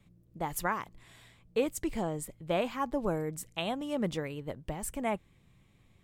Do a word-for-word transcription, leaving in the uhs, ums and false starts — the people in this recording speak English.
That's right. It's because they had the words and the imagery that best connect